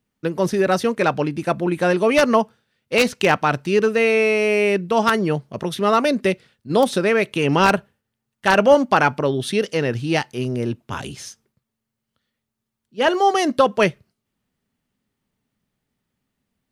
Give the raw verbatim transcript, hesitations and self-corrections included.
en consideración que la política pública del gobierno es que a partir de dos años aproximadamente no se debe quemar carbón para producir energía en el país. Y al momento, pues,